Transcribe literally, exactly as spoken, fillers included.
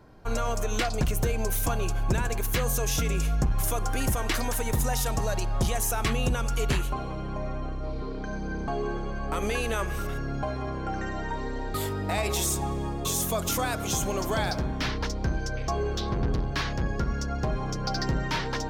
I don't know if they love me cause they move funny. Nah, nigga feel so shitty. Fuck beef, I'm coming for your flesh, I'm bloody. Yes, I mean I'm itty. I mean I'm Hey, just, just fuck trap, you just wanna rap.